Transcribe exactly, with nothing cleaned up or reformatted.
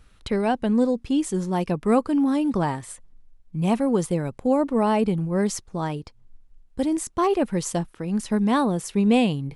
tear up in little pieces like a broken wine glass. Never was there a poor bride in worse plight. But in spite of her sufferings, her malice remained.